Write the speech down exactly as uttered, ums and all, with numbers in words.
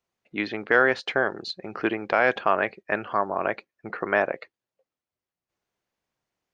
using various terms, including diatonic, enharmonic, and chromatic.